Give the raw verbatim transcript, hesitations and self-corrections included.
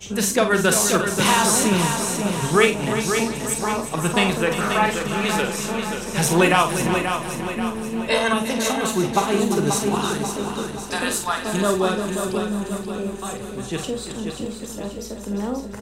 discovered the surpassing greatness of the things that Christ Jesus has laid out. And I think sometimes we buy into this lie. That is like, you know what? It's just, it's just, it's just the milk.